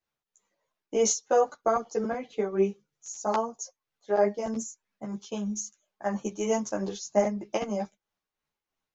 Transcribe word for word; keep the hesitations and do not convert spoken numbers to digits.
They spoke about the mercury, salt, dragons, and kings, and he didn't understand any of it.